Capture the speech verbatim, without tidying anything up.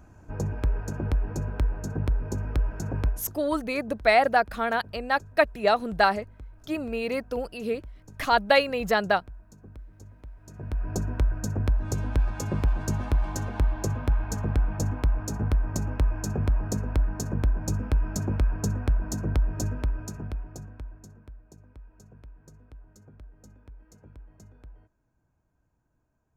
School ਦੇ ਦੁਪਹਿਰ ਦਾ ਖਾਣਾ ਇੰਨਾ ਘਟੀਆ ਹੁੰਦਾ ਹੈ ਕੀ ਮੇਰੇ ਤੋਂ ਇਹ ਖਾਧਾ ਹੀ ਨਹੀਂ ਜਾਂਦਾ।